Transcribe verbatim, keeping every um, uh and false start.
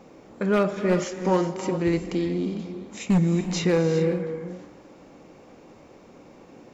A lot of responsibility, future.